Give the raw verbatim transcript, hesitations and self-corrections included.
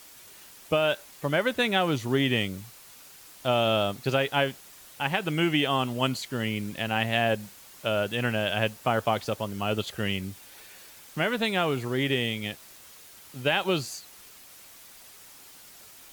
But from everything I was reading, because uh, I, I I had the movie on one screen and I had uh, the internet, I had Firefox up on my other screen. From everything I was reading, that was